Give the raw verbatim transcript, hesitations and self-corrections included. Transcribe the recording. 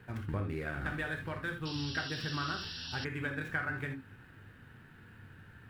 Bon dia. Canviar les portes d'un cap de setmana a aquest divendres que arrenquen